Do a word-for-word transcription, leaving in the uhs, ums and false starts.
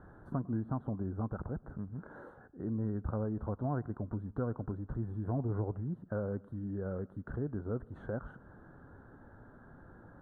cinq musiciens sont des interprètes, mm-hmm. et, mais travaillent étroitement avec les compositeurs et compositrices vivants d'aujourd'hui euh, qui, euh, qui créent des œuvres, qui cherchent.